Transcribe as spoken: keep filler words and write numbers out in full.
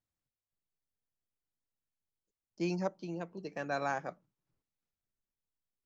จริงครับจริงครับผู้จัดการดาราครับ